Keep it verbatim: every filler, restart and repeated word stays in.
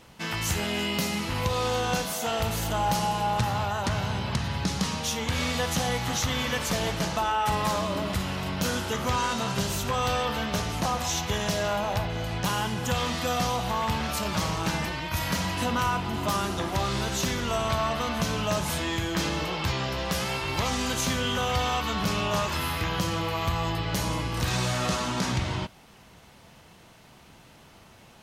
Sheila, take a Sheila, take a bow. Put the grime of this world in the crotch, dear, and don't go home tonight. Come out and find the one that you love and who loves you. One that you love and who loves you.